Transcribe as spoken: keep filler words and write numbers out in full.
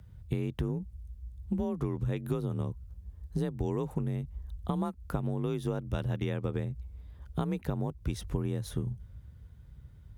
এইটো বৰ দুৰ্ভাগ্যজনক যে বৰষুণে আমাক কামলৈ যোৱাত বাধা দিয়াৰ বাবে আমি কামত পিছ পৰি আছোঁ।